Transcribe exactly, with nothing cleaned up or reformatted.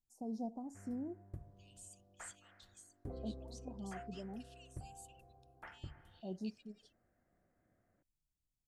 Isso aí já tá assim. É muito rápido, né? É difícil.